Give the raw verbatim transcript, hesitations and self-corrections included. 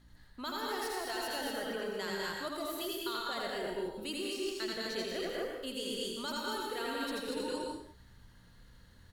మహారాష్ట్ర రాష్ట్రాల మధ్య ఉన్న ఒక సి ఆకారపు విదేశీ అంతఃక్షేత్రం ఇది మక్వాల్ గ్రామం చుట్టూ